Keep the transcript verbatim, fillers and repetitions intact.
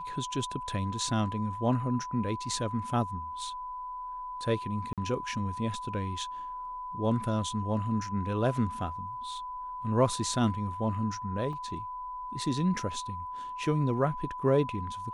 has just obtained a sounding of one hundred eighty-seven fathoms. Taken in conjunction with yesterday's one thousand one hundred eleven fathoms, and Ross's sounding of one hundred eighty, this is interesting, showing the rapid gradient of the